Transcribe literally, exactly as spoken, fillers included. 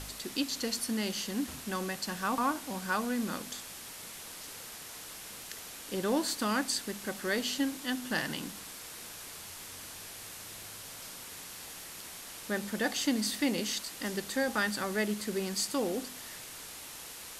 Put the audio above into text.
to each destination, no matter how far or how remote. It all starts with preparation and planning. When production is finished and the turbines are ready to be installed,